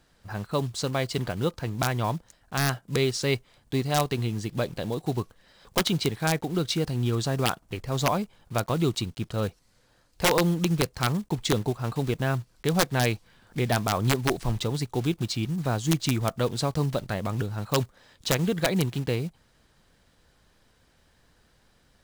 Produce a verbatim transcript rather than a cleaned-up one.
hàng không, sân bay trên cả nước thành ba nhóm A, B, C, tùy theo tình hình dịch bệnh tại mỗi khu vực. Quá trình triển khai cũng được chia thành nhiều giai đoạn để theo dõi và có điều chỉnh kịp thời. Theo ông Đinh Việt Thắng, Cục trưởng Cục Hàng không Việt Nam, kế hoạch này để đảm bảo nhiệm vụ phòng chống dịch covid mười chín và duy trì hoạt động giao thông vận tải bằng đường hàng không, tránh đứt gãy nền kinh tế.